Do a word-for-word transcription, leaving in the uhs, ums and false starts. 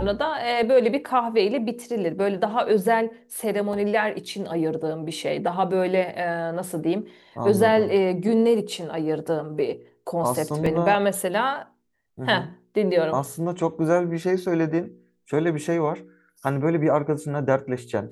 da e, böyle bir kahveyle bitirilir. Böyle daha özel seremoniler için ayırdığım bir şey. Daha böyle e, nasıl diyeyim? Özel Anladım. e, günler için ayırdığım bir konsept benim. Ben Aslında mesela hı heh, hı. dinliyorum. Aslında çok güzel bir şey söyledin. Şöyle bir şey var. Hani böyle bir arkadaşınla dertleşeceksin.